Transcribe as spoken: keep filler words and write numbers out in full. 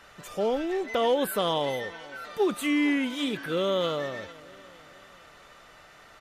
从抖擞，不拘一格。